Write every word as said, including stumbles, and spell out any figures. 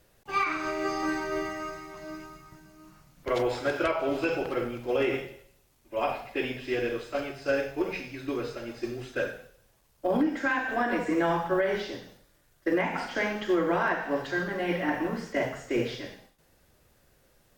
Provoz metra pouze po první koleji. Vlak, který přijede do stanice, končí jízdu ve stanici Můstek. Only track one is in operation. The next train to arrive will terminate at Můstek station.